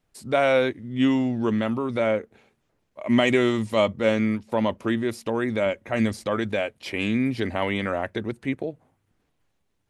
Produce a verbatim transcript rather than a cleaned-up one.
that you remember that might have uh, been from a previous story that kind of started that change in how he interacted with people?